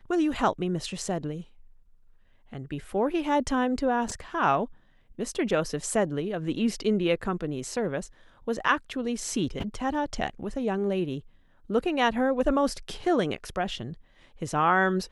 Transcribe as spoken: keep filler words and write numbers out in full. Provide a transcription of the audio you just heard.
Will you help me, Mister Sedley?" And before he had time to ask how, Mister Joseph Sedley of the East India Company's service was actually seated tête-à-tête with a young lady, looking at her with a most killing expression, his arms